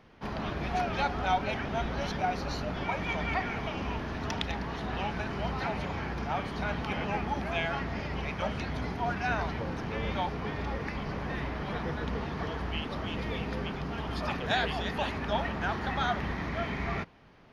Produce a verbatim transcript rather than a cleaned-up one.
Now, remember this, guys, is set away from you. It's going to take just a little bit more time. Now it's time to give a little move there. Okay, don't get too far down. There you go. Speed, speed, speed, speed. Stick it. That's it. Go. Now come out of it.